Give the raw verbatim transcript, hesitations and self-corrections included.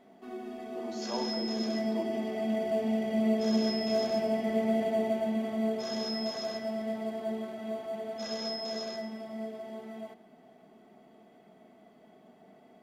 Русалка не тут.